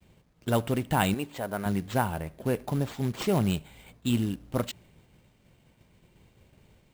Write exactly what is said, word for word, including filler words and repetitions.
l'autorità inizia ad analizzare que- come funzioni il processo